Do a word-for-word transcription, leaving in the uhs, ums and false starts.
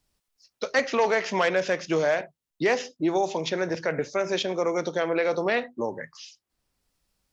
तो x log x minus x जो है, यस ये वो फंक्शन है जिसका डिफरेंशिएशन करोगे तो क्या मिलेगा तुम्हें, log x।